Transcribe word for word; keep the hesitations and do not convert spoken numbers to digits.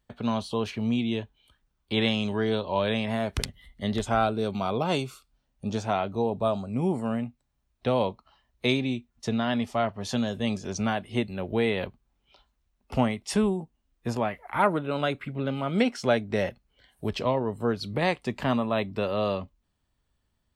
on social media, it ain't real or it ain't happening. And just how I live my life and just how I go about maneuvering, dog, eighty to ninety-five percent of the things is not hitting the web. Point two is like, I really don't like people in my mix like that, which all reverts back to kind of like the, uh,